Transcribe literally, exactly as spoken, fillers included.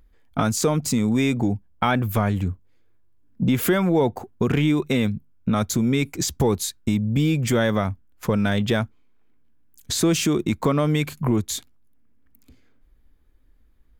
and something wey go add value. The framework real aim na to make sports a big driver for Naija socio-economic growth.